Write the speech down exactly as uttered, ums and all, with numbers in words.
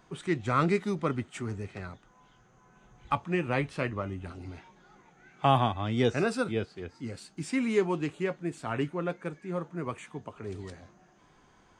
उसके जांघे के ऊपर बिच्छू है, देखें आप, अपने राइट साइड वाली जांघ में। हाँ हाँ हाँ, यस, है ना सर? Yes yes yes. इसीलिए वो देखिए अपनी साड़ी को अलग करती है और अपने वक्ष को पकड़े हुए है।